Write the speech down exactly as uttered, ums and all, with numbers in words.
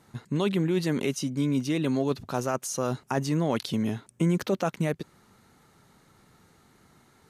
Многим людям эти дни недели могут показаться одинокими, и никто так не описывает.